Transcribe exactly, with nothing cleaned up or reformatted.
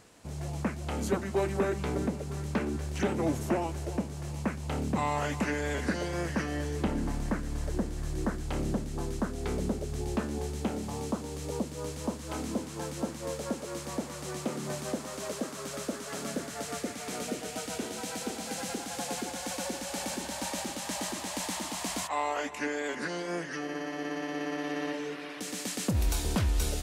Is everybody ready? Get no front. I can't hear you. I can't hear you.